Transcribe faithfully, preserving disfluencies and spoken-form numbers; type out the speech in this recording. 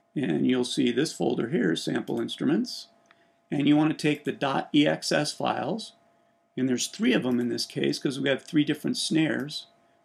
and you'll see this folder here, Sample Instruments, and you want to take the .exs files, and there's three of them in this case because we have three different snares.